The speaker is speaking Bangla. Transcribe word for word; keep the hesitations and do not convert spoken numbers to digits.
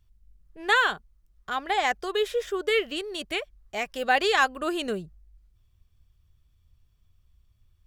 না! আমরা এত বেশি সুদের ঋণ নিতে একেবারেই আগ্রহী নই।